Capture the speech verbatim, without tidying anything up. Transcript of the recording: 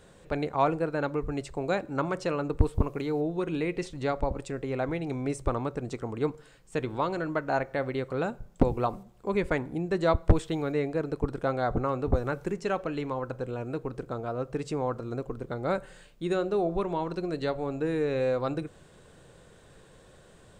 பண்ணி ஆளுங்கிறத எனபிள் பண்ணி வச்சுக்கோங்க. நம்ம சேனல் வந்து போஸ்ட் பண்ணக்கூடிய ஒவ்வொரு லேட்டஸ்ட் ஜாப் ஆப்பர்ச்சுனிட்டி எல்லாமே நீங்கள் மிஸ் பண்ணாமல் தெரிஞ்சுக்க முடியும். சரி வாங்க நண்பர் டேரெக்டாக வீடியோக்குள்ளே போகலாம். Okay fine. இந்த ஜாப் போஸ்டிங் வந்து எங்கே இருந்து கொடுத்துருக்காங்க அப்படின்னா வந்து பார்த்தீங்கன்னா திருச்சிராப்பள்ளி மாவட்டத்திலேருந்து கொடுத்துருக்காங்க. அதாவது திருச்சி மாவட்டத்திலேருந்து கொடுத்துருக்காங்க. இது வந்து ஒவ்வொரு மாவட்டத்துக்கும் இந்த ஜாப் வந்து வந்து